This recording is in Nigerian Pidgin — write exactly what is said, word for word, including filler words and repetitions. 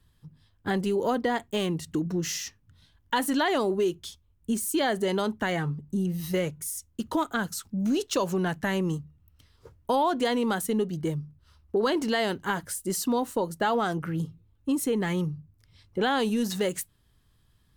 and the other end to bush. As the lion wake, e see as dem don tie am, e vex. E come ask, which of una tie me? All the animals say no be them. But when the lion ask, the small fox, that one gree. He say na him. The lion use vex